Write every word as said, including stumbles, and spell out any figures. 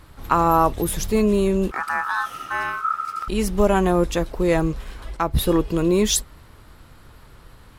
A u suštini izbora ne očekujem apsolutno ništa.